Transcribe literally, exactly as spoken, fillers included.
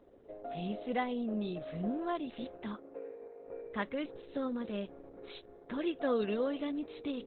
フェイスラインにふんわりフィット。角質層までしっとりと潤いが満ちていく